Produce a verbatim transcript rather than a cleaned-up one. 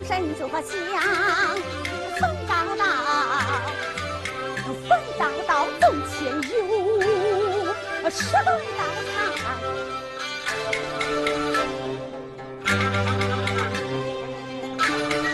伸着香，风大大，风大道纵前有，十东道长。